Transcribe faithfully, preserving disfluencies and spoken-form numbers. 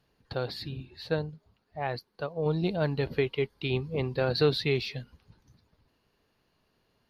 the season as the only undefeated team in the association.